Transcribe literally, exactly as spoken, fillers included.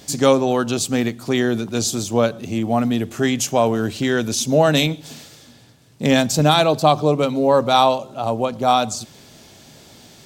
ago, the Lord just made it clear that this is what He wanted me to preach while we were here this morning. And tonight I'll talk a little bit more about uh, what God's